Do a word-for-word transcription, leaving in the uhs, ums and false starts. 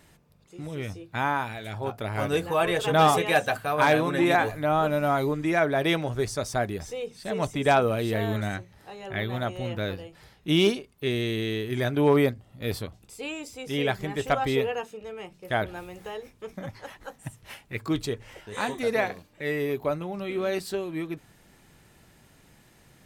Sí, Muy sí, bien. Sí. Ah, las otras Cuando áreas. dijo áreas, yo no, pensé que atajaba algún día. Equipo. No, no, no. Algún día hablaremos de esas áreas. Sí, ya sí, hemos sí, tirado sí, ahí ya, alguna, sí, alguna, alguna punta. De, y, eh, y le anduvo bien eso. Sí, sí, y sí. Y la gente está pidiendo. Llegar a fin de mes, que claro. es fundamental. Escuche, antes era, eh, cuando uno iba a eso, vio que